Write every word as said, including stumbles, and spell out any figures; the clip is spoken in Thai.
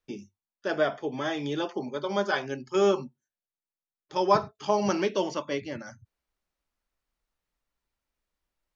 แต่แบบผมมาอย่างนี้แล้วผมก็ต้องมาจ่ายเงินเพิ่มเพราะว่าห้องมันไม่ตรงสเปคเนี่ยนะ